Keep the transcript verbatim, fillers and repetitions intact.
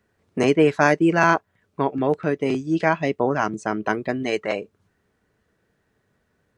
你哋快啲啦!岳母佢哋依家喺寶南站等緊你哋